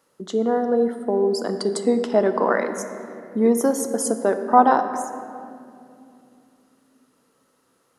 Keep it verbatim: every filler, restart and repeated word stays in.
generally falls into two categories: user-specific products